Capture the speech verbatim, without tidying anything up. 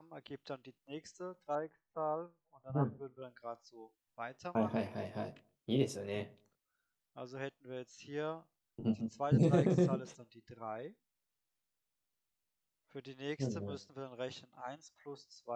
ergibt dann die nächste Dreieckszahl und danach hm. würden wir dann gerade so weitermachen. Hi, hi, hi, hi. いいですよね。Also hätten wir jetzt hier, die zweite Dreieckszahl ist dann die drei. Für die nächste müssen wir dann rechnen eins plus zwei.